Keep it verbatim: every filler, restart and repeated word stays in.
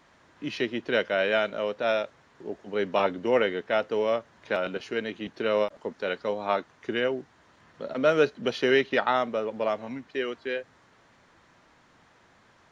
ئیشێکی ترەکە یان ئەوە تا وەکو بڵێ باگدۆرێک دەکاتەوە کە لە شوێنێکی ترەوە کۆمپیوتەرەکە و هاک کرێ و ئەمە بە شێوەیەکی عام بەڵام هەمووی پێوترێ